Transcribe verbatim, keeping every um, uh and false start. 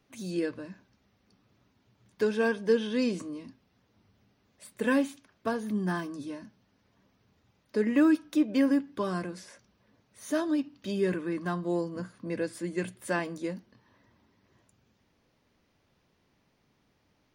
Евы, то жажда жизни, страсть познания, то легкий белый парус, самый первый на волнах миросозерцанья.